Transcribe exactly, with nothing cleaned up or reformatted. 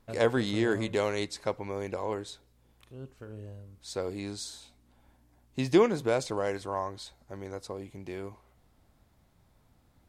That's Every year he donates a couple million dollars. Good for him. So he's he's doing his best to right his wrongs. I mean, that's all you can do.